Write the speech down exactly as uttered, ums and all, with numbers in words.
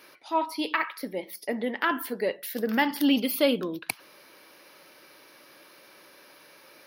Party activist and an advocate for the mentally disabled.